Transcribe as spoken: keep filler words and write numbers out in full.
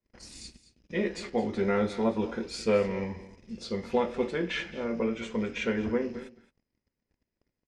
it. What we'll do now is we'll have a look at some, some flight footage, uh, but I just wanted to show you the wing